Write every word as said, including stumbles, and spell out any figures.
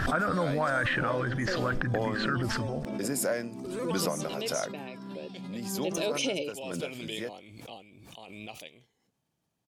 I don't know why I should always be selected to be serviceable. Es ist ein besonderer Tag. Nicht so besonders, dass man dafür sehr...